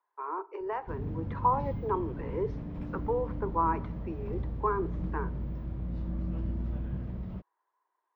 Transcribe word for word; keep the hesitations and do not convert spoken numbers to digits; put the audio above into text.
eleven retired numbers above the right field grandstand.